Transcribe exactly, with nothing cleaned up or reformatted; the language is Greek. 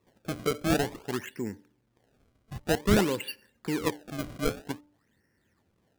του πεπούρου Χριστού. Το τέλος του εκκλησιαστικού